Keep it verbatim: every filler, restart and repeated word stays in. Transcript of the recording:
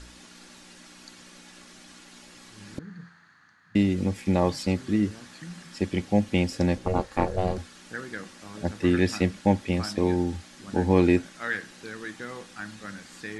E no final sempre, sempre compensa, né? Colocar a, There we go. Oh, a trilha sempre compensa o, o rolê. Okay, there we go. I'm gonna save.